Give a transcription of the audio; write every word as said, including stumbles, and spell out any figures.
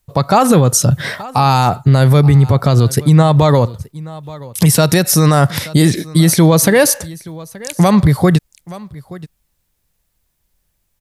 показываться, а на вебе не показываться, и наоборот. И, соответственно, если у вас REST, вам приходит...